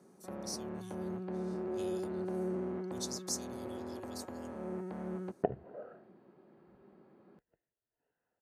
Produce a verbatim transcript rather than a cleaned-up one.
for episode nine, um, which is upsetting. I know a lot of us were